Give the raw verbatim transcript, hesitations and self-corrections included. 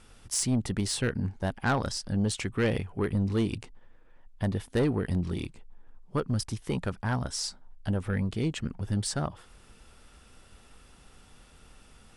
It seemed to be certain that Alice and Mister Gray were in league, and if they were in league, what must he think of Alice and of her engagement with himself?